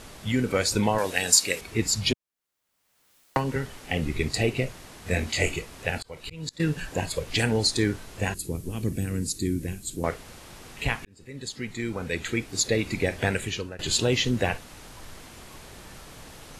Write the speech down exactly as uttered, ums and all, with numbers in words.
universe, the moral landscape. It's just stronger, and you can take it, then take it. That's what kings do. That's what generals do. That's what robber barons do. That's what captains of industry do when they tweak the state to get beneficial legislation. That